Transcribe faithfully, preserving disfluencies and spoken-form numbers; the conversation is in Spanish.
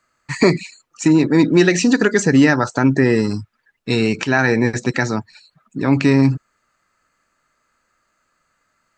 Sí, mi, mi elección yo creo que sería bastante eh, clara en este caso. Y aunque